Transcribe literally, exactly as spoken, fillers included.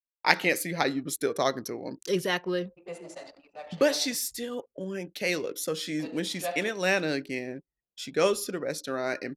I can't see how you were still talking to him. Exactly. Business entities, But actually. she's still on Caleb, so she when she's in Atlanta again, she goes to the restaurant and